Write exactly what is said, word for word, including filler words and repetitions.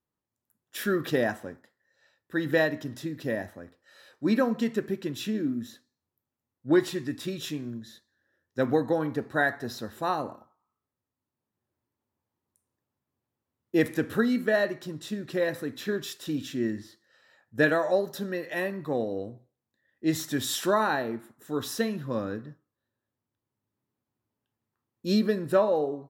true Catholic, pre-Vatican two Catholic. We don't get to pick and choose which of the teachings that we're going to practice or follow. If the pre-Vatican two Catholic Church teaches that our ultimate end goal is to strive for sainthood, even though